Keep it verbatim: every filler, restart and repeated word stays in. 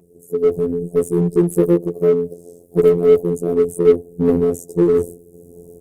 Wir haben aus Indien zurückgekommen, hat dann auch uns alle so Namaste.